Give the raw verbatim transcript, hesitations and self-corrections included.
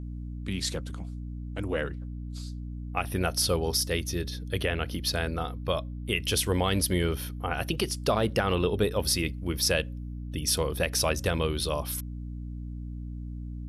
be skeptical and wary. I think that's so well stated. Again, I keep saying that, but it just reminds me of, I think it's died down a little bit. Obviously, we've said these sort of exercise demos are